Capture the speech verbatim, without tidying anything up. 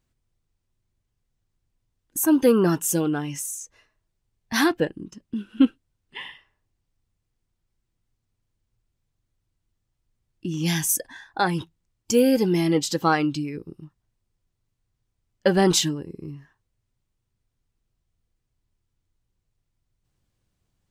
Something not so nice happened. Yes, I did manage to find you. Eventually.